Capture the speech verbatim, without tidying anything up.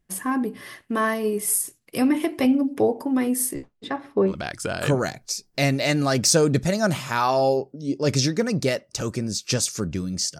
sabe? Mas eu me arrependo um pouco, mas já foi. On the backside. Correct. And and like, so depending on how, you, like, because you're going to get tokens just for doing stuff.